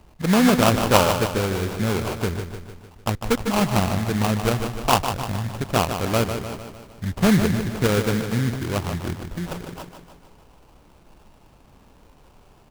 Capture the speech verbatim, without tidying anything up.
The moment I saw that there was no escape, I put my hand in my breast pocket and took out the letters, intending to tear them into a hundred pieces.